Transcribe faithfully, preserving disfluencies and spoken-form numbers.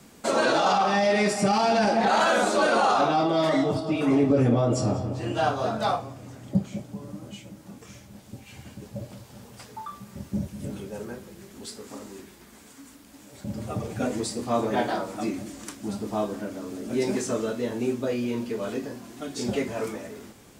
अल्लामा मुफ्ती मुनीब रहमान साहब जिंदाबाद। मुस्तफा भाई जी, मुस्तफा बटाटा ये इनके साहबजादे हनीफ भाई, ये इनके वालिद हैं, इनके घर में है।